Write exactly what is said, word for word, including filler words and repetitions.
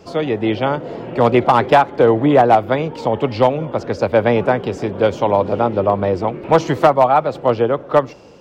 Ça, il y a des gens qui ont des pancartes « Oui à la vin » qui sont toutes jaunes parce que ça fait vingt ans que c'est de, sur leur devant de leur maison. Moi, je suis favorable à ce projet-là comme je